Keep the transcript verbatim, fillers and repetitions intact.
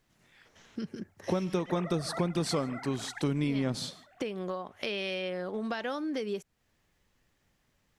¿Cuánto, cuántos, ¿Cuántos son tus, tus niños? Tengo eh, un varón de diez.